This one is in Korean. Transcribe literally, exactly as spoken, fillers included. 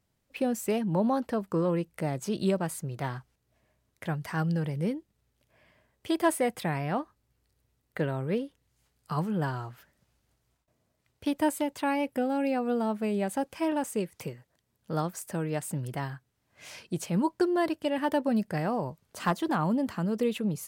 피어스의 Moment of Glory까지 이어봤습니다. 그럼 다음 노래는 피터 세트라의 Glory of Love. 피터 세트라의 Glory of Love에 이어서 테일러 스위프트, Love Story였습니다. 이 제목 끝말잇기를 하다 보니까요, 자주 나오는 단어들이 좀 있,